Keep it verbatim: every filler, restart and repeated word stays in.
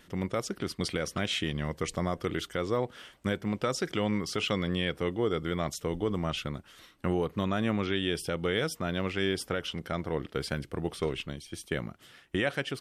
Это мотоцикле, в смысле оснащения, вот то, что Анатолий сказал, на этом мотоцикле, он совершенно не этого года, а две тысячи двенадцатого года машина, вот, но на нем уже есть эй би эс, на нем уже есть traction control, то есть антипробуксовочная система. И я хочу